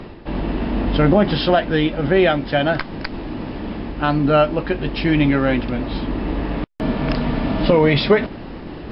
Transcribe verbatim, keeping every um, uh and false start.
So I'm going to select the V antenna and uh, look at the tuning arrangements. So we switch